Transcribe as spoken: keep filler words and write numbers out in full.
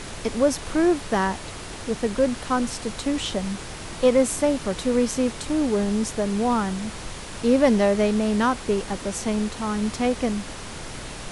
It was proved that, with a good constitution, it is safer to receive two wounds than one, even though they may not be at the same time taken.